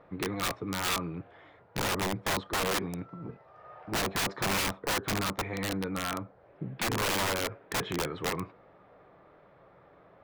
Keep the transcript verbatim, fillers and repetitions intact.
and getting off the mound, and you know, everything feels great, and like how it's coming off, or coming out the hand, and uh, getting ready to pitch again as well.